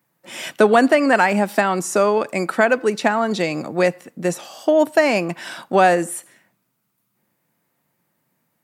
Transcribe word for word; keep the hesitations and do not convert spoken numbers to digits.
The one thing that I have found so incredibly challenging with this whole thing was